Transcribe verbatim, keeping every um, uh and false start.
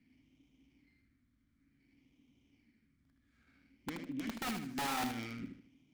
This is um